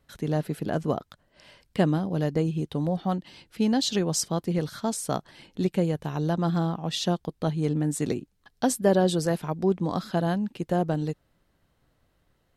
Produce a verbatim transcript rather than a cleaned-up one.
اختلاف في الأذواق، كما ولديه طموح في نشر وصفاته الخاصة لكي يتعلمها عشاق الطهي المنزلي. أصدر جوزيف عبود مؤخرا كتابا